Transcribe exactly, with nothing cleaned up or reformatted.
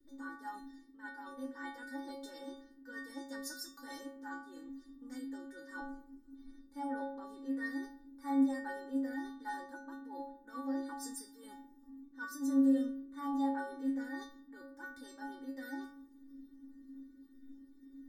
Toàn dân mà còn đem lại cho thế hệ trẻ cơ chế chăm sóc sức khỏe toàn diện ngay từ trường học. Theo luật bảo hiểm y tế, tham gia bảo hiểm y tế là hình thức bắt buộc đối với học sinh sinh viên. Học sinh sinh viên tham gia bảo hiểm y tế được cấp thẻ bảo hiểm y tế